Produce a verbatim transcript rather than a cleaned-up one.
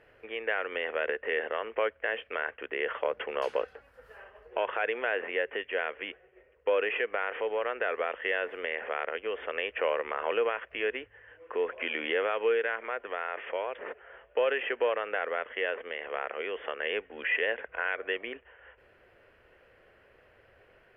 این در محور تهران پاکدشت محدوده خاتون آباد. آخرین وضعیت جوی: بارش برف و باران در برخی از محورهای استانهای چهارمحال و بختیاری، کهگیلویه و بوی رحمت و فارس. بارش باران در برخی از محورهای استانهای بوشهر، اردبیل،